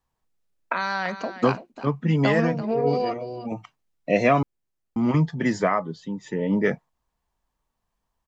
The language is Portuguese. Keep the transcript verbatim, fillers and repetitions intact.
Ah, então No, tá. no Então primeiro eu eu, vou. eu- é realmente muito brisado, assim, você ainda